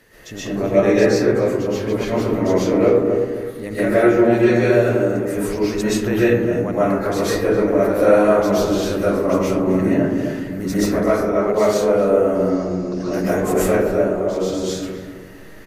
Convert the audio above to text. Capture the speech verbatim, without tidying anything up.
cinquanta diverse formacions, i encara és una mica que fos més potent quan a capacitat de connectar les necessitats de la nostra economia, més capaç d'adequar-se a la oferta a les necessitats